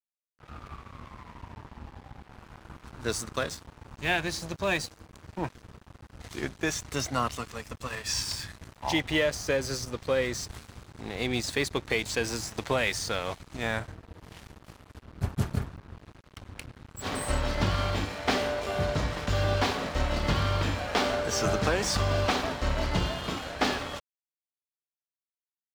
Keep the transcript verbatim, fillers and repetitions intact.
This is the place? Yeah, this is the place. Hmm. Dude, this does not look like the place. Oh. G P S says this is the place. And Amy's Facebook page says this is the place, so... Yeah. This is the place?